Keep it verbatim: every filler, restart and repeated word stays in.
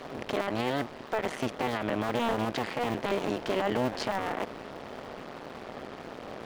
que Daniel persiste en la memoria de mucha gente y que la lucha